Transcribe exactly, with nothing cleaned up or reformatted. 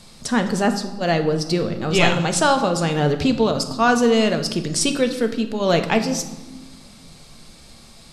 time, because that's what I was doing. I was yeah. lying to myself, I was lying to other people, I was closeted, I was keeping secrets for people. Like, I just